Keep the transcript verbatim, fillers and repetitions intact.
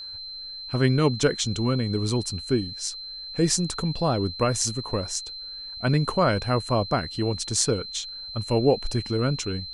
having no objection to earning the resultant fees, hastened to comply with Bryce's request and inquired how far back he wanted to search and for what particular entry.